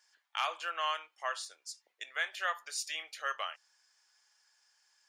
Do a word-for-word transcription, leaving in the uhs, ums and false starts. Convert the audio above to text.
Algernon Parsons, inventor of the steam turbine.